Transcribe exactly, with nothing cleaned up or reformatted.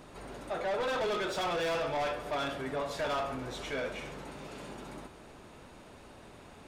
Okay, we'll have a look at some of the other microphones we've got set up in this church.